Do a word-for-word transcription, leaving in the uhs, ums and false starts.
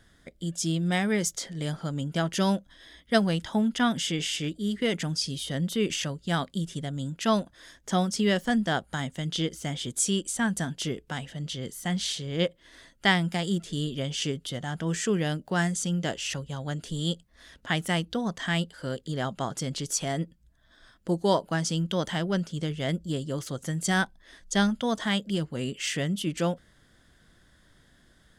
以及 Marist 联合民调中，认为通胀是十一月中期选举首要议题的民众，从七月份的 百分之三十七 下降至 百分之三十， 但该议题仍是绝大多数人关心的首要问题，排在堕胎和医疗保健之前。不过，关心堕胎问题的人也有所增加，将堕胎列为选举中